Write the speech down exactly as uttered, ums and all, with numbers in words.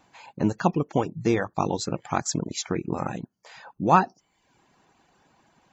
And the coupler point there follows an approximately straight line. Watt